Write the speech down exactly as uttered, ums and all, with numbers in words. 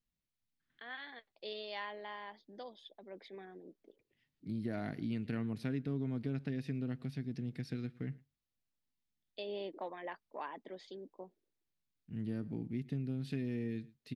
Ah, eh, a las dos aproximadamente. Y ya, y entre almorzar y todo, ¿como a qué hora estáis haciendo las cosas que tenéis que hacer después? Eh, como a las cuatro o cinco. Ya, pues, viste, entonces, si